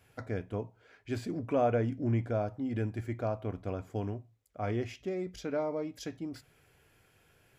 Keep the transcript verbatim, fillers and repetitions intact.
Také to, že si ukládají unikátní identifikátor telefonu a ještě jej předávají třetím stranám.